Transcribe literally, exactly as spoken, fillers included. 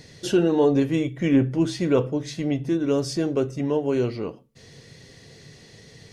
Le stationnement des véhicules est possible à proximité de l'ancien bâtiment voyageurs.